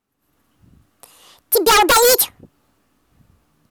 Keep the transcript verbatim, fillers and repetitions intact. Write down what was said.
Тебя удалить?